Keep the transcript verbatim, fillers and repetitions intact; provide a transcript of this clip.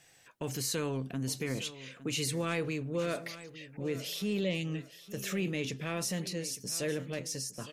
of the soul and the spirit, which is why we work with healing the three major power centers, the solar plexus, the